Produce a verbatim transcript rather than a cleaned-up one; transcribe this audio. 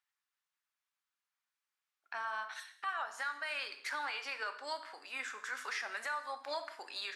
呃，它好像被称为这个波普艺术之父。什么叫做波普艺术？